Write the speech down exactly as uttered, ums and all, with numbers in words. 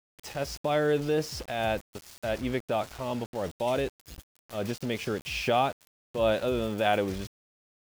test fire this at at evic dot com before I bought it, uh, just to make sure it shot. But other than that, it was just